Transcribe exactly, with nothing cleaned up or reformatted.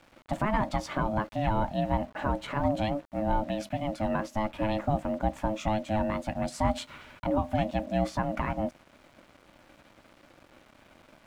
To find out just how lucky or even how challenging, we will be speaking to Master Kenny Hu from Good Feng Shui Geomantic Research and hopefully give you some guidance.